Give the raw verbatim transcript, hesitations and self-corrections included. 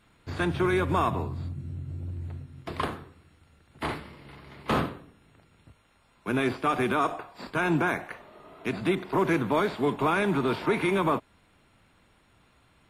Century of marbles. When they start it up, stand back. Its deep-throated voice will climb to the shrieking of a...